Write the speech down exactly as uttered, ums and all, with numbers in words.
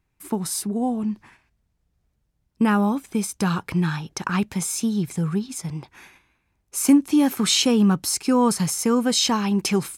forsworn. Now of this dark night I perceive the reason. Cynthia for shame obscures her silver shine till